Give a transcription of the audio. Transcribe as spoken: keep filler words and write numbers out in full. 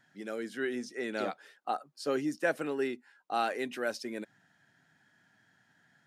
You know, he's really, he's, you know, yeah. uh, so he's definitely uh, interesting. And